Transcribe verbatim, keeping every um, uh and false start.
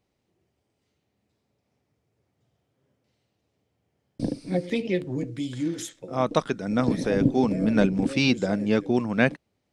I think it would be useful. أعتقد أنه سيكون من المفيد أن يكون هناك